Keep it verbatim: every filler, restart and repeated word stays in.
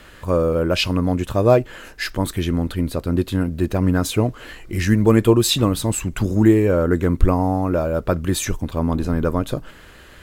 Euh, l'acharnement du travail, je pense que j'ai montré une certaine dé- détermination et j'ai eu une bonne étoile aussi dans le sens où tout roulait, euh, le game plan, la, la, pas de blessure contrairement à des années d'avant et tout ça.